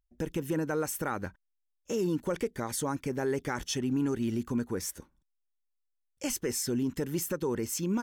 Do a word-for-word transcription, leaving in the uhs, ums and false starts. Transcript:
perché viene dalla strada e in qualche caso anche dalle carceri minorili come questo. E spesso l'intervistatore si immagina